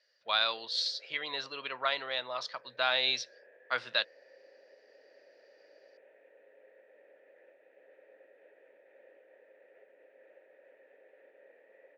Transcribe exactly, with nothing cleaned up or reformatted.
Wales, hearing there's a little bit of rain around the last couple of days. Hopefully that.